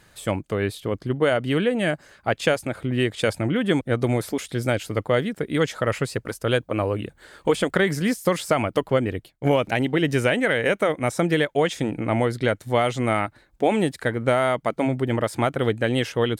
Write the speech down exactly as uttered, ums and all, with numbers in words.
всем. То есть вот любые объявления от частных людей к частным людям, я думаю, слушатели знают, что такое Авито, и очень хорошо себе представляют по аналогии. В общем, Craigslist то же самое, только в Америке. Вот, они были дизайнеры, это, на самом деле, очень, на мой взгляд, важно помнить, когда потом мы будем рассматривать дальнейшую эволюцию